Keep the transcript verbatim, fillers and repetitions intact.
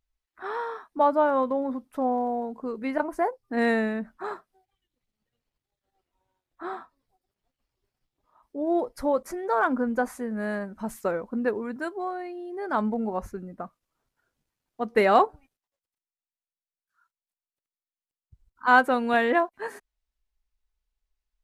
맞아요. 너무 좋죠. 그 미장센? 예. 오, 저 친절한 금자씨는 봤어요. 근데 올드보이는 안 본 것 같습니다. 어때요? 아, 정말요?